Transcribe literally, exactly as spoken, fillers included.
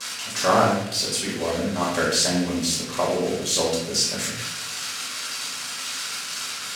"I've tried," said Sweetwater, not very sanguine as to the probable result of this effort.